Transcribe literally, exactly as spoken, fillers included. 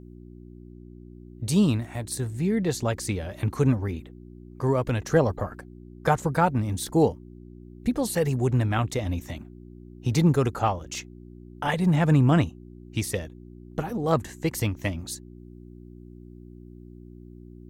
Dean had severe dyslexia and couldn't read, grew up in a trailer park, got forgotten in school. People said he wouldn't amount to anything. He didn't go to college. I didn't have any money, he said, but I loved fixing things.